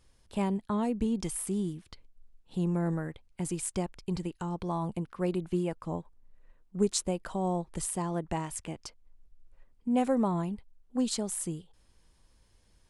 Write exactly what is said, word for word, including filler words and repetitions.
"Can I be deceived?" he murmured as he stepped into the oblong and grated vehicle, which they call the salad basket. "Never mind, we shall see."